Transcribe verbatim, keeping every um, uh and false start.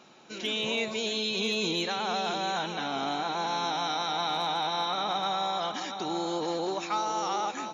कि वीराना